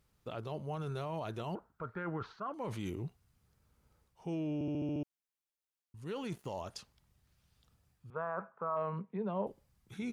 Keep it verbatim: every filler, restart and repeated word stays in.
I don't want to know. I don't. But there were some of you who really thought that, um, you know, he